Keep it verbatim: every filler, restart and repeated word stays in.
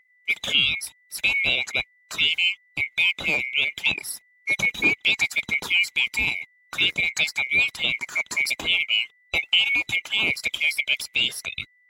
It cleans, spin modes like cleaning and background maintenance. You can create widgets with Compose built in, create a custom real-time content available, and animate components to place the backspace.